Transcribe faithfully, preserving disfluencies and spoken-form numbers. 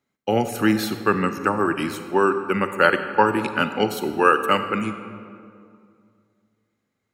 All three supermajorities were Democratic Party and also were accompanied